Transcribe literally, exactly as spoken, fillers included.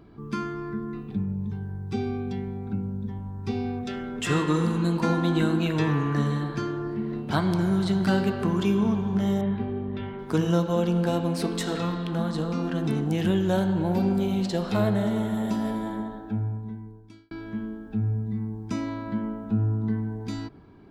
조금은 고민형이 웃네. 밤늦은 가게불이 웃네. 끌러버린 가방 속처럼 너저런 옛일을 난 못 잊어 하네.